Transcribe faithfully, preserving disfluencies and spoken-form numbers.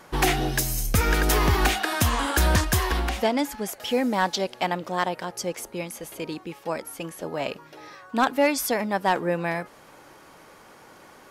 Venice was pure magic, and I'm glad I got to experience the city before it sinks away. Not very certain of that rumor,